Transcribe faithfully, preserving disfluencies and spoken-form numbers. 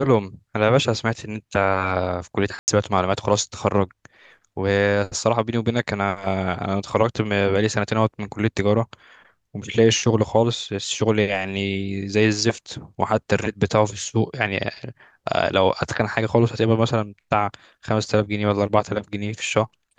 سلام انا يا باشا سمعت ان انت في كليه حاسبات ومعلومات خلاص تتخرج. والصراحه بيني وبينك انا انا اتخرجت م- بقالي سنتين اهوت من كليه تجاره، ومش لاقي الشغل خالص. الشغل يعني زي الزفت، وحتى الريت بتاعه في السوق يعني آه، لو اتقن حاجه خالص هتبقى مثلا بتاع خمسة آلاف جنيه ولا اربعة آلاف جنيه في الشهر.